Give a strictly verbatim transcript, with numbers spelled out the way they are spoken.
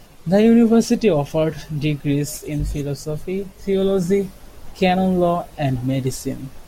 The university offered degrees in philosophy, theology, canon law, and medicine.